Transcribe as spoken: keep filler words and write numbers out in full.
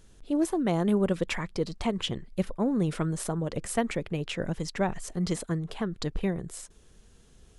He was a man who would have attracted attention, if only from the somewhat eccentric nature of his dress and his unkempt appearance.